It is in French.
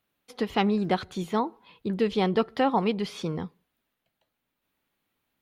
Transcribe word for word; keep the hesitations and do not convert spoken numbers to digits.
Modeste famille d'artisans, il devient docteur en médecine.